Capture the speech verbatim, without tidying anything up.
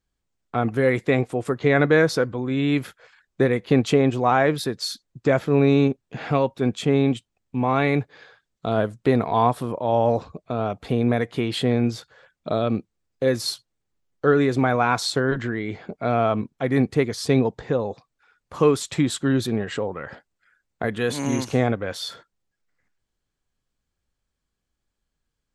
I'm very thankful for cannabis. I believe that it can change lives. It's definitely helped and changed mine. Uh, I've been off of all uh, pain medications. Um, as early as my last surgery, um, I didn't take a single pill post two screws in your shoulder. I just mm. used cannabis.